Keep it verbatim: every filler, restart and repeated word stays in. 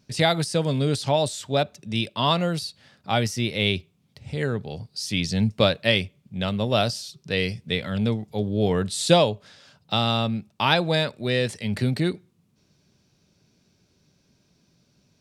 Thiago Silva and Lewis Hall swept the honors. Obviously a terrible season, but hey, nonetheless, they they earned the award. So um, I went with Nkunku.